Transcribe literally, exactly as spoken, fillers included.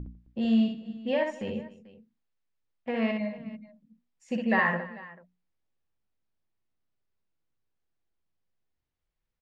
Y, y así, eh, sí, claro.